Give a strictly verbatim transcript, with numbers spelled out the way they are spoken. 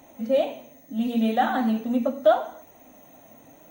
इथे लिहिलेला आहे. तुम्ही फक्त